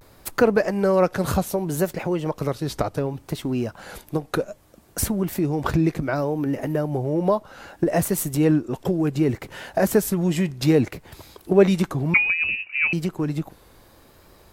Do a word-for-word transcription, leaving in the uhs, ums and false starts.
فكر بانه راه كان خاصهم بزاف د الحوايج ما قدرتيش تعطيهم حتى شويه، دونك سول فيهم، خليك معاهم، لانهم هما الاساس ديال القوه ديالك، اساس الوجود ديالك. والديك هما والديك والديك